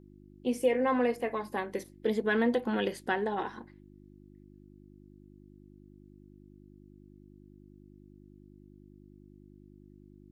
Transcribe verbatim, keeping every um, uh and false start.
Y si era una molestia constante, principalmente como la espalda baja.